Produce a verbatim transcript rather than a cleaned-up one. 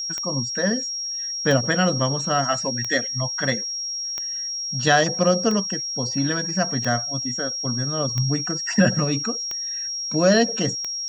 con ustedes, pero apenas los vamos a, a someter, no creo. Ya de pronto lo que posiblemente sea, pues ya como te dice, volviéndonos muy conspiranoicos, puede que